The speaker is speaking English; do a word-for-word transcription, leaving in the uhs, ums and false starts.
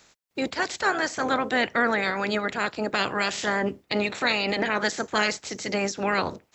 You touched on this a little bit earlier when you were talking about Russia and, and Ukraine and how this applies to today's world.